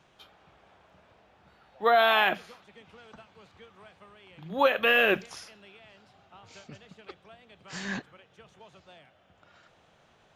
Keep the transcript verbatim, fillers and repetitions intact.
Ref! Whip it!